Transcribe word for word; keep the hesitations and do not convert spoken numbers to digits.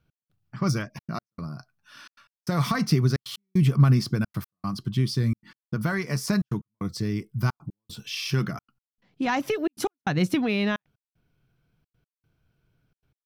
Was it? I like that. So Haiti was a huge money spinner for France, producing the very essential commodity that was sugar. Yeah, I think we talked about this, didn't we? In our